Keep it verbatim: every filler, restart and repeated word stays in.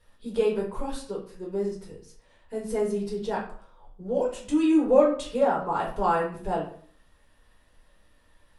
He gave a cross look to the visitors, and says he to Jack, "What do you want here, my fine fellow?"